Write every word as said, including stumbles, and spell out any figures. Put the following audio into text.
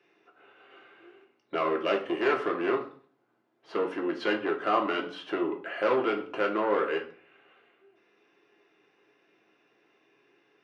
Now, I would like to hear from you, so if you would send your comments to Helden Tenore